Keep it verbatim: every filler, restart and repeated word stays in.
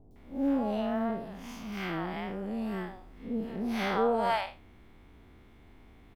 ด้วย